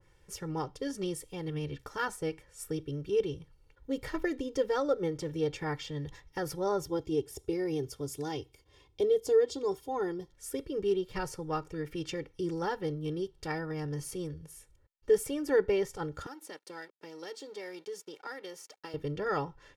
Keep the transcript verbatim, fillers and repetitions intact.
It's from Walt Disney's animated classic, Sleeping Beauty. We covered the development of the attraction as well as what the experience was like. In its original form, Sleeping Beauty Castle Walkthrough featured eleven unique diorama scenes. The scenes were based on concept art by legendary Disney artist Ivan Durrell,